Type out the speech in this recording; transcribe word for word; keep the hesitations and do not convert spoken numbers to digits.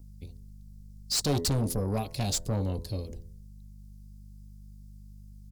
Stay tuned for a Rockcast promo code.